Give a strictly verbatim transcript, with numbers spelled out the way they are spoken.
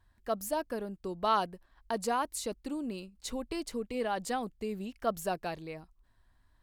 ਕਬਜ਼ਾ ਕਰਨ ਤੋਂ ਬਾਅਦ ਅਜਾਤਸ਼ਤਰੂ ਨੇ ਛੋਟੇ ਛੋਟੇ ਰਾਜਾਂ ਉੱਤੇ ਵੀ ਕਬਜ਼ਾ ਕਰ ਲਿਆ।